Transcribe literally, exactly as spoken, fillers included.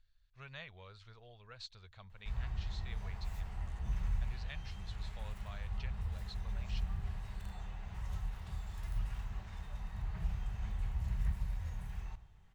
René was, with all the rest of the company, anxiously awaiting him, and his entrance was followed by a general exclamation.